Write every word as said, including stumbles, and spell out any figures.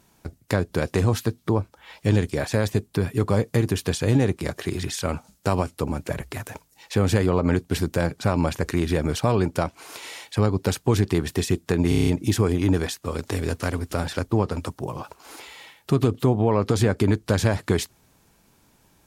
käyttöä tehostettua, energiaa säästettyä, joka erityisesti tässä energiakriisissä on tavattoman tärkeää. Se on se, jolla me nyt pystytään saamaan sitä kriisiä myös hallintaan. Se vaikuttaisi positiivisesti sitten niin isoihin investointeihin, mitä tarvitaan sillä tuotantopuolella. Tuotantopuolella tosiaankin nyt tämä sähköistä